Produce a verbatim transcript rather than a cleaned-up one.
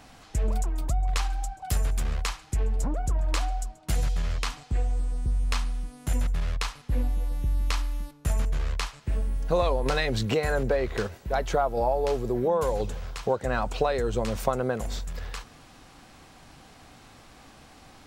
Hello, my name's Gannon Baker. I travel all over the world working out players on their fundamentals.